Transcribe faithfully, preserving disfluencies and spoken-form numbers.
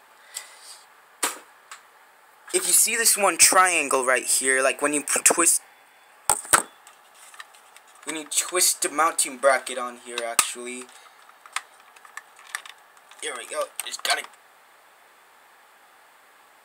if you see this one triangle right here, like when you twist, when you twist the mounting bracket on here, actually, here we go, just gotta